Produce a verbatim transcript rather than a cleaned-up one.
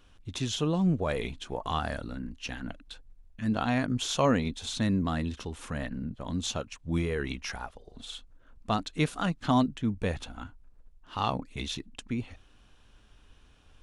It is a long way to Ireland, Janet, and I am sorry to send my little friend on such weary travels. But if I can't do better, how is it to be helped?